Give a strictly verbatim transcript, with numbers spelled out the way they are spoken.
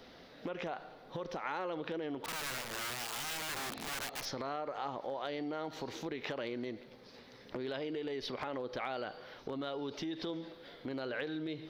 marka horta caalamkan aynu ku noolnahay asraar ah oo aynaan furfuri karaynin oo ilaahayna leeyahay subhanahu wa ta'ala wama utiitum min al-ilmi